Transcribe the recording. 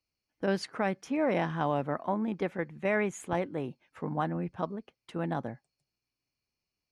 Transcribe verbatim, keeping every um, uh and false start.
Those criteria, however, only differed very slightly from one republic to another.